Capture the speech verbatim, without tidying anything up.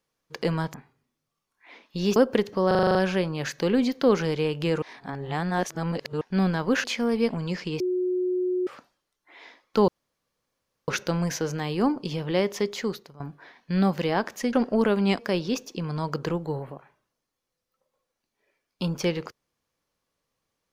эмоции. Есть предположение, что люди тоже реагируют для нас, но на высший человек у них есть то, что мы сознаем, является чувством, но в реакции уровня есть и много другого. Интеллект